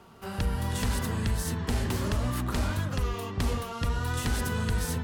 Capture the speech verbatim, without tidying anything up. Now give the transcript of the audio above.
Чувствую себя неловко.